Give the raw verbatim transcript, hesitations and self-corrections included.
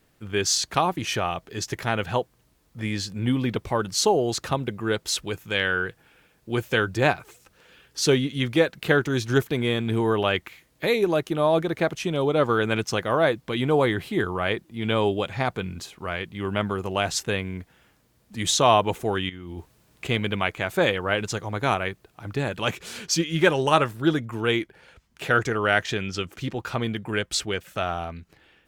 this coffee shop is to kind of help these newly departed souls come to grips with their with their death. So you, you get characters drifting in who are like, hey, like, you know, I'll get a cappuccino, whatever. And then it's like, all right, but you know why you're here, right? You know what happened, right? You remember the last thing you saw before you came into my cafe, right? It's like, oh my God, I, I'm dead. Like, so you get a lot of really great character interactions of people coming to grips with um,